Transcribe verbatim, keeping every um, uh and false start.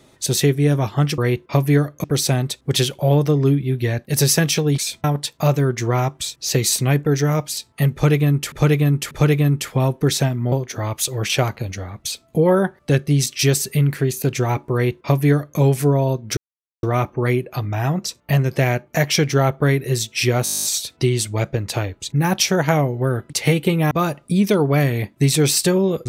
So say if you have a hundred rate of your percent, which is all the loot you get, it's essentially out other drops, say sniper drops, and putting in putting in putting in twelve percent more drops or shotgun drops, or that these just increase the drop rate of your overall drop drop rate amount, and that that extra drop rate is just these weapon types. Not sure how it works taking out, but either way, these are still